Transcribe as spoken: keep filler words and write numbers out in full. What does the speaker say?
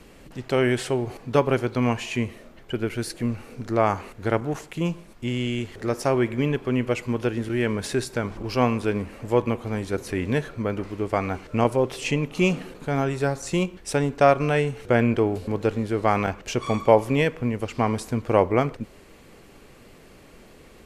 I to są dobre wiadomości przede wszystkim dla Grabówki i dla całej gminy, ponieważ modernizujemy system urządzeń wodno-kanalizacyjnych. Będą budowane nowe odcinki kanalizacji sanitarnej, będą modernizowane przepompownie, ponieważ mamy z tym problem.